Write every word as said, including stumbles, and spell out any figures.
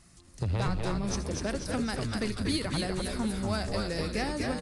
بعد منشط البرد فما إقبال كبير على اللحم والغاز.